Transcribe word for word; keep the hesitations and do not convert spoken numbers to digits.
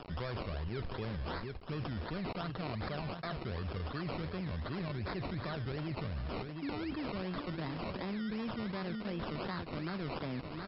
Lifestyle with Quinn. Go to quince dot com slash upgrade for free shipping and three hundred sixty-five day returns. Longer is the best, and there's no better place to shop for Mother's Day.